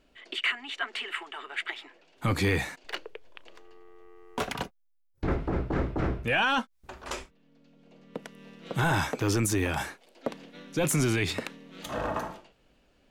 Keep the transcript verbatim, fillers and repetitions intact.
Ich kann nicht am Telefon darüber sprechen. Okay. Ja? Ah, da sind Sie ja. Setzen Sie sich.